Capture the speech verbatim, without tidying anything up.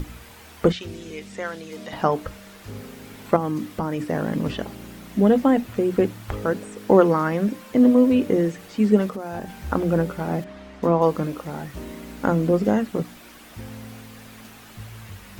but she needed, Sarah needed the help from Bonnie, Sarah, and Rochelle. One of my favorite parts or lines in the movie is, she's gonna cry, I'm gonna cry, we're all gonna cry. Um, those guys were